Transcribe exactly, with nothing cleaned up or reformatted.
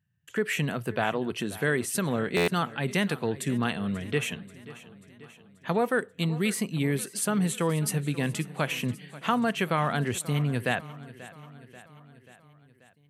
description of the battle which is very similar, if not identical, to my own rendition. However, in recent years, some historians have begun to question how much of our understanding of that